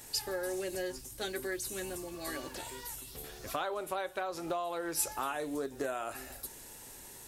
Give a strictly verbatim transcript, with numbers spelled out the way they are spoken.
for when the Thunderbirds win the Memorial Cup. If I won five thousand dollars, I would uh,